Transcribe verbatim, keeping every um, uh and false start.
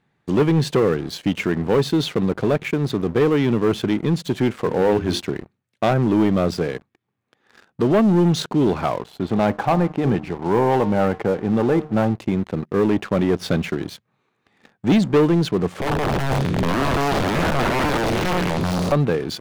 Living Stories, featuring voices from the collections of the Baylor University Institute for Oral History. I'm Louis Mazet. The one-room schoolhouse is an iconic image of rural America in the late nineteenth and early twentieth centuries. These buildings were the former Sundays